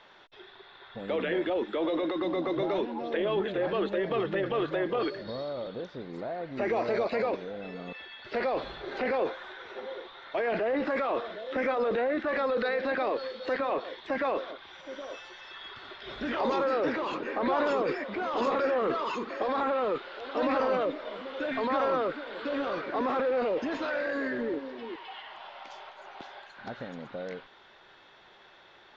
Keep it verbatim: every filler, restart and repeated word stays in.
Go, Damon, go. Go, go, go, go, go, go, go, go, go. Stay over, stay above it, stay above it, stay above it, stay above it. Bro, this is laggy. Take off, take off, take off. Take off, take off. Oh yeah, Dave, take off. Take off, little Dave, take off, little Dave, take off. Take off, take off. I'm out of there. I'm out of there. I'm out of there. I'm out of there. I'm out of there. I'm out of there. I'm out of there. Yes, sir. I came in third.